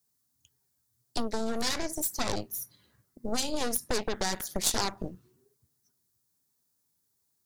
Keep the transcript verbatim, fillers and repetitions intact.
In the United States, we use paperbacks for shopping.